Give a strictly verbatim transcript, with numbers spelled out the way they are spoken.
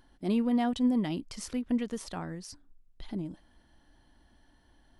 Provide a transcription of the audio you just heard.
Then he went out in the night to sleep under the stars, penniless.